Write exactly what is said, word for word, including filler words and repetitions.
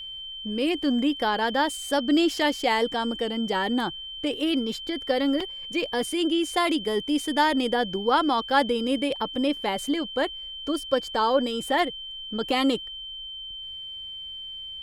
में तुं'दी कारा दा सभनें शा शैल कम्म करन जा 'रना आं ते एह् निश्चत करङ जे असें गी साढ़ी गलती सधारने दा दूआ मौका देने दे अपने फैसले उप्पर तुस पछताओ नेईं, सर! मैकेनिक